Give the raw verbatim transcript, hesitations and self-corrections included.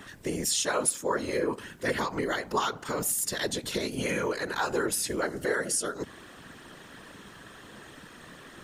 these shows for you. They help me write blog posts to educate you and others who I'm very certain